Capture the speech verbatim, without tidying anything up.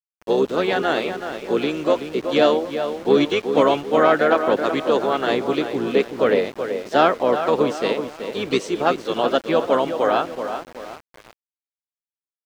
বৌদ্ধয়ানাই কলিঙ্গক এতিয়াও বৈদিক পৰম্পৰাৰ দ্বাৰা প্ৰভাৱিত হোৱা নাই বুলি উল্লেখ কৰে, যাৰ অৰ্থ হৈছে ই বেছিভাগ জনজাতীয় পৰম্পৰা